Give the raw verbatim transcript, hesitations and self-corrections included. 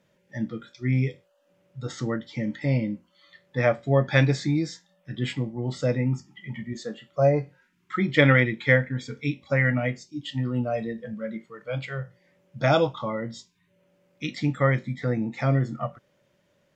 and Book three, The Sword Campaign. They have four appendices, additional rule settings introduced as you play, pre-generated characters, so eight player knights, each newly knighted and ready for adventure, battle cards, eighteen cards detailing encounters and opportunities.